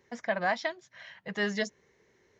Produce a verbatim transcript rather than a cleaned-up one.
las Kardashians. Entonces yo